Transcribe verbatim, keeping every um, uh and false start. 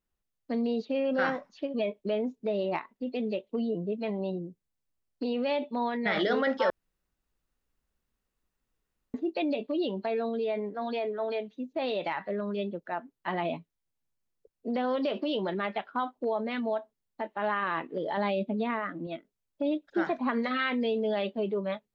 มันมีชื่อเรื่ค่ะองชื่อเวนส์เดย์อะที่เป็นเด็กผู้หญิงที่เป็นมีมีเวทมนต์ไหนอะมีความ เรื่องมันเกี่ยวที่เป็นเด็กผู้หญิงไปโรงเรียนโรงเรียนโรงเรียนพิเศษอะเป็นโรงเรียนเกี่ยวกับอะไรอะเดี๋ยวเด็กผู้หญิงเหมือนมาจากครอบครัวแม่มดสัตว์ประหลาดหรืออะไรสักอย่างเนี่ยที่ที่ค่ะจะทำหน้าเนยๆเคยดูไหม